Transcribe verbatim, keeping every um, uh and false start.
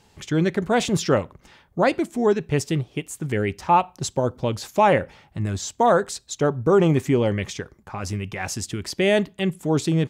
During the compression stroke, right before the piston hits the very top, the spark plugs fire, and those sparks start burning the fuel air mixture, causing the gases to expand and forcing the